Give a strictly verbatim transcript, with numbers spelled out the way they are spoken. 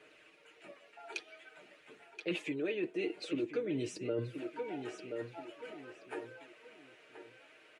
Elle fut noyautée sous le communisme.